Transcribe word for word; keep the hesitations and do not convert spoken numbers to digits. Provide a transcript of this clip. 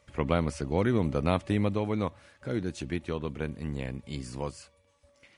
problema sa gorivom, da nafte ima dovoljno, kao i da će biti odobren njen izvoz.